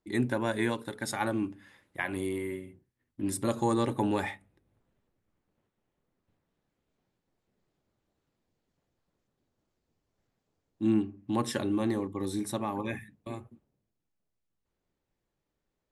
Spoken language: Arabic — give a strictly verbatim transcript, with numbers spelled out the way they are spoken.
انت بقى ايه اكتر كاس عالم يعني بالنسبه لك هو ده رقم واحد؟ امم ماتش المانيا والبرازيل سبعة واحد اه.